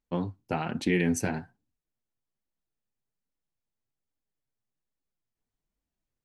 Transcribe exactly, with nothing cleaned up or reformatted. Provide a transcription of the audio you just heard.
嗯，打职业联赛。